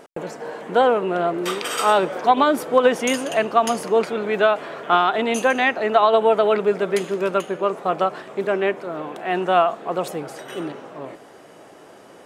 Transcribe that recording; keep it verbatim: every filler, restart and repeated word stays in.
The um, uh, commons policies and commons goals will be the uh, in internet in the all over the world will they bring together people for the internet uh, and the other things in it.